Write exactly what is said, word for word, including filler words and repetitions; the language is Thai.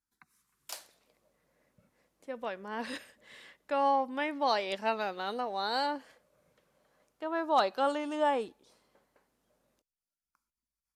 เที่ยวบ่อยมาก ก็ไม่บ่อยขนาดนั้นหรอกวะก็ไม่บ่อยก็เรื่อย